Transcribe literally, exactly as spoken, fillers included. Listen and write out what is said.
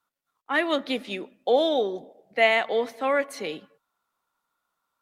I will give you all their authority.